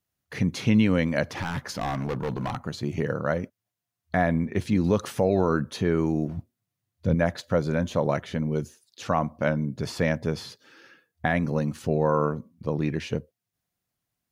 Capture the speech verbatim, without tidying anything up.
continuing attacks on liberal democracy here, right? And if you look forward to the next presidential election with Trump and DeSantis angling for the leadership